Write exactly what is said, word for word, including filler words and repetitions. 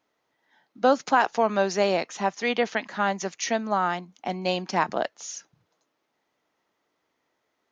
Both platform mosaics have three different kinds of trim line and name tablets.